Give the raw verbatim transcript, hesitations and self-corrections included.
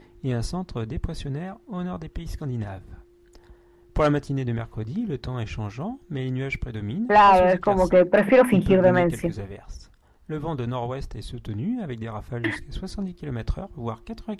et un centre dépressionnaire au nord des pays scandinaves. Pour la matinée de mercredi, le temps est changeant, mais les nuages prédominent. Là, como que prefiero fingir demencia. Le vent de nord-ouest est soutenu avec des rafales jusqu'à soixante-dix kilomètres heure, voire quatre-vingts kilomètres heure.